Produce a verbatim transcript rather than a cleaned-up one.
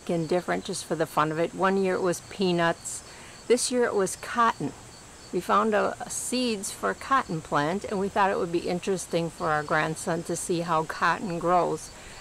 and different just for the fun of it. One year it was peanuts. This year it was cotton. We found a, a seeds for a cotton plant, and we thought it would be interesting for our grandson to see how cotton grows.